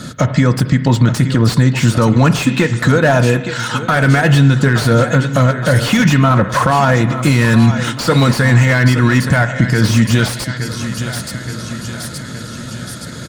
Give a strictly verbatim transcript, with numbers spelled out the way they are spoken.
appeal to people's meticulous natures, though. Once you get good at it, I'd imagine that there's a, a, a huge amount of pride in someone saying, hey, I need a repack because you just...